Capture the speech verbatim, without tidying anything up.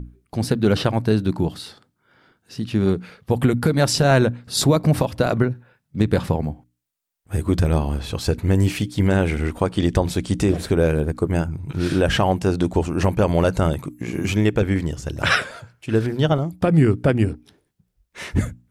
concept de la charentaise de course, si tu veux, pour que le commercial soit confortable, mais performant. Bah écoute, alors, sur cette magnifique image, je crois qu'il est temps de se quitter, parce que la, la, la, la charentaise de course, j'en perds mon latin, je, je ne l'ai pas vu venir, celle-là. Tu l'as vu venir, Alain ? Pas mieux, pas mieux.